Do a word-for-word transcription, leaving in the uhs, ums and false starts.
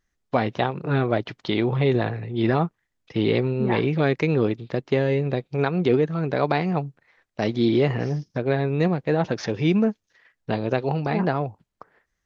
vài trăm à, vài chục triệu hay là gì đó, thì em Dạ. nghĩ coi cái người người ta chơi, người ta nắm giữ cái đó, người ta có bán không? Tại vì á hả, thật ra nếu mà cái đó thật sự hiếm á là người ta cũng không bán Dạ. đâu.